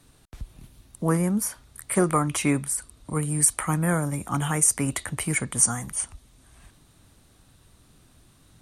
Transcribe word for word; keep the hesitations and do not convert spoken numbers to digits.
Williams, Kilburn tubes were used primarily on high-speed computer designs.